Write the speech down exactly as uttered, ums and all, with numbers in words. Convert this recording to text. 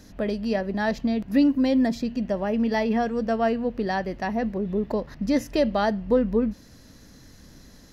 पड़ेगी। अविनाश ने ड्रिंक में नशे की दवाई मिलाई है और वो दवाई वो पिला देता है बुलबुल को, जिसके बाद बुलबुल